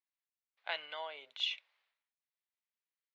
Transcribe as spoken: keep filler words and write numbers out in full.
a noite